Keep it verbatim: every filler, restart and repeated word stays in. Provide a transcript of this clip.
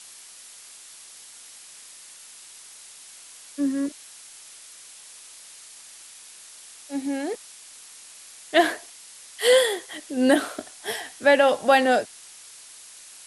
Ujú. Ujú. No, pero bueno